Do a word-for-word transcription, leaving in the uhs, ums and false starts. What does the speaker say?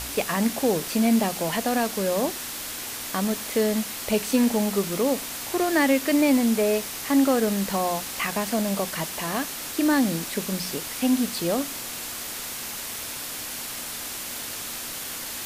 않고 지낸다고 하더라고요. 아무튼 백신 공급으로 코로나를 끝내는데 한 걸음 더 다가서는 것 같아 희망이 조금씩 생기지요.